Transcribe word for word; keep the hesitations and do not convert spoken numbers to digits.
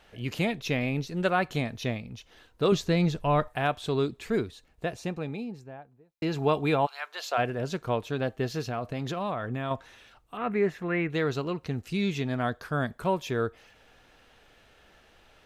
you can't change and that I can't change. Those things are absolute truths. That simply means that this is what we all have decided as a culture, that this is how things are. Now, obviously, there is a little confusion in our current culture